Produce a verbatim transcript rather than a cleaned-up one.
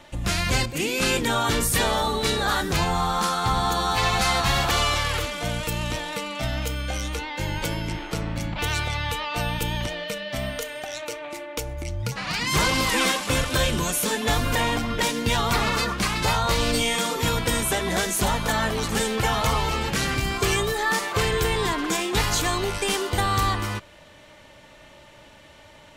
đẹp ý non sông An Hòa. Thân thiết biết mấy mùa xuân ấm êm bên nhau, bao nhiêu yêu tư dần hơn xóa tan thương đau. Tiếng hát quyến luyến làm ngây ngất trong tim ta.